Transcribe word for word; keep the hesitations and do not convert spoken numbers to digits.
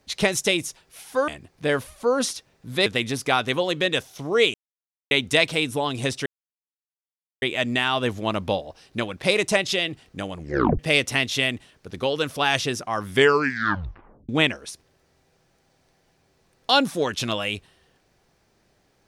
Kent State's first, their first victory they just got. They've only been to three, a decades-long history, and now they've won a bowl. No one paid attention. No one will pay attention. But the Golden Flashes are very winners. Unfortunately,